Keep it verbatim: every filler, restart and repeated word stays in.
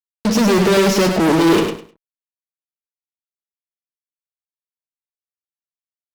自己多一些鼓励。